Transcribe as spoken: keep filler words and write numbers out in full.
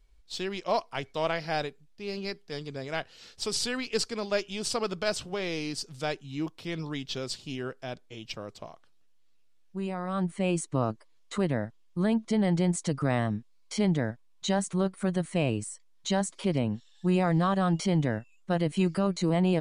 Siri, oh, I thought I had it. Dang it, dang it, dang it. All right. So Siri is going to let you some of the best ways that you can reach us here at H R Talk. We are on Facebook, Twitter, LinkedIn, and Instagram. Tinder, just look for the face. Just kidding. We are not on Tinder, but if you go to any